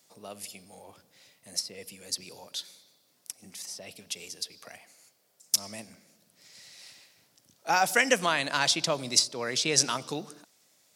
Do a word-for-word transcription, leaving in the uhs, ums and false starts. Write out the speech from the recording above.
love you more, and serve you as we ought. And for the sake of Jesus, we pray. Amen. Uh, a friend of mine, uh, she told me this story. She has an uncle.